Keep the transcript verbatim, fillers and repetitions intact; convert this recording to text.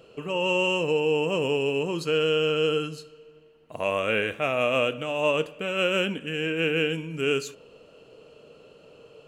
roses. I had not been in this